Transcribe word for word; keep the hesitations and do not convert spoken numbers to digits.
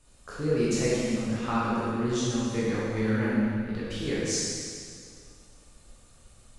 clearly taken from the heart of the original figure wherein it appears.